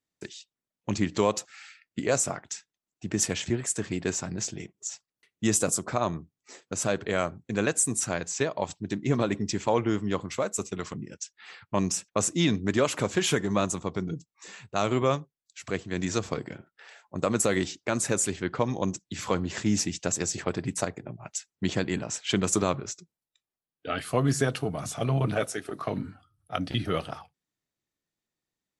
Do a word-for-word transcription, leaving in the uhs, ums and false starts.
und hielt dort, wie er sagt, die bisher schwierigste Rede seines Lebens. Wie es dazu kam, weshalb er in der letzten Zeit sehr oft mit dem ehemaligen T V-Löwen Jochen Schweizer telefoniert und was ihn mit Joschka Fischer gemeinsam verbindet, darüber sprechen wir in dieser Folge. Und damit sage ich ganz herzlich willkommen und ich freue mich riesig, dass er sich heute die Zeit genommen hat. Michael Ehlers, schön, dass du da bist. Ja, ich freue mich sehr, Thomas. Hallo und herzlich willkommen an die Hörer.